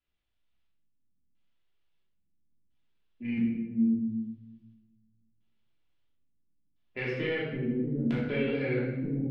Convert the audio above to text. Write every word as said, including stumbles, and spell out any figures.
Mm, es que precisamente es como